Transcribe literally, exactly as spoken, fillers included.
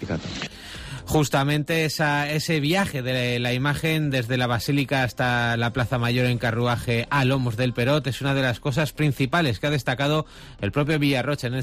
Justamente esa, ese viaje de la imagen desde la Basílica hasta la Plaza Mayor en carruaje a lomos del Perot es una de las cosas principales que ha destacado el propio Villarroch en